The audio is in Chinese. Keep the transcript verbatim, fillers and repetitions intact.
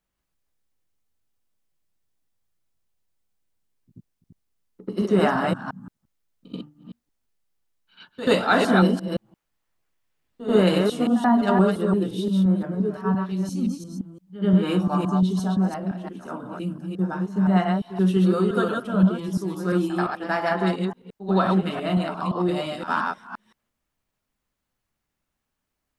对啊，对，而且对 H 五大家，我也觉得也是因为人们对它的这个信心，认为黄金是相对来讲是比较稳定的，对吧？现在就是由于各种政治因素，所以导致大家对不管是美元也好，欧元也罢，